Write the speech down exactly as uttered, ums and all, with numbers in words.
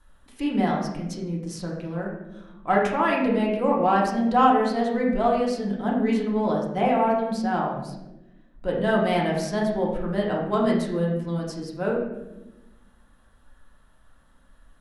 Females, continued the circular, are trying to make your wives and daughters as rebellious and unreasonable as they are themselves. But no man of sense will permit a woman to influence his vote.